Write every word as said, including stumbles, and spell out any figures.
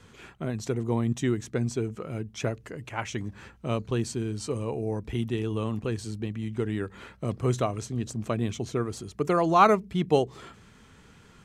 Uh, instead of going to expensive uh, check cashing uh, places uh, or payday loan places, maybe you'd go to your uh, post office and get some financial services. But there are a lot of people